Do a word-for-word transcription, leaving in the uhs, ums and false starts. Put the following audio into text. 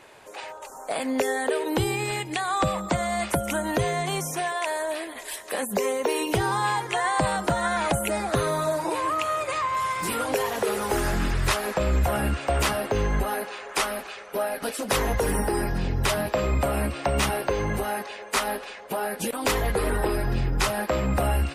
And I don't need no explanation, 'cause baby, your love I sent home. You don't gotta go to work, work, work, work, work, work, but you gotta put in work, work, work, work, work, work, work. You don't gotta go to work, work, work,